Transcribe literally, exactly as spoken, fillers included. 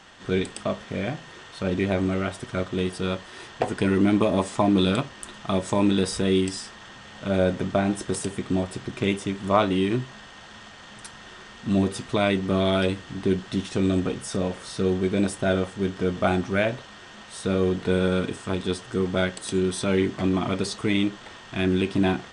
put it up here. So I do have my raster calculator. If you can remember our formula, our formula says uh, the band specific multiplicative value multiplied by the digital number itself. So we're going to start off with the band red. So the if I just go back to, sorry, on my other screen, I'm looking at